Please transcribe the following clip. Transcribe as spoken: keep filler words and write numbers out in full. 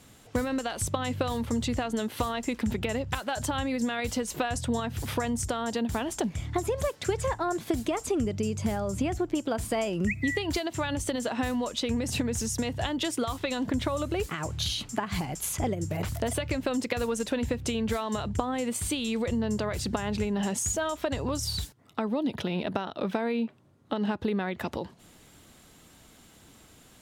Remember that spy film from two thousand five, Who Can Forget It? At that time, he was married to his first wife, Friends star Jennifer Aniston. And seems like Twitter aren't forgetting the details. Here's what people are saying. You think Jennifer Aniston is at home watching Mister and Missus Smith and just laughing uncontrollably? Ouch. That hurts a little bit. Their second film together was a twenty fifteen drama, By the Sea, written and directed by Angelina herself, and it was, ironically, about a very unhappily married couple.